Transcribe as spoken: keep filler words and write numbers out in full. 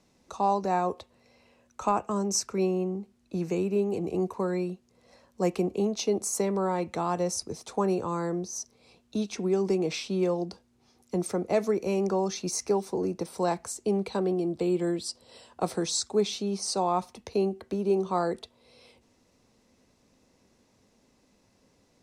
called out, caught on screen, evading an inquiry, like an ancient samurai goddess with twenty arms, each wielding a shield, and from every angle she skillfully deflects incoming invaders of her squishy, soft, pink, beating heart,